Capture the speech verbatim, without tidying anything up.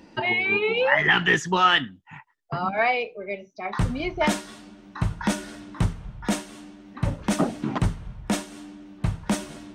I love this one. All right, we're going to start the music.